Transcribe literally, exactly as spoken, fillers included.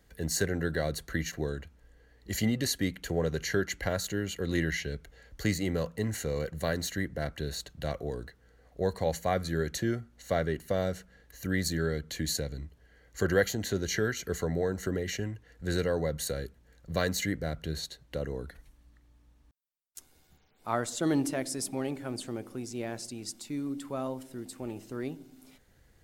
and sit under God's preached word. If you need to speak to one of the church pastors or leadership, please email info at vine street baptist dot org or call five oh two, five eight five, three oh two seven. For directions to the church or for more information, visit our website, vine street baptist dot org. Our sermon text this morning comes from Ecclesiastes two, twelve through twenty-three.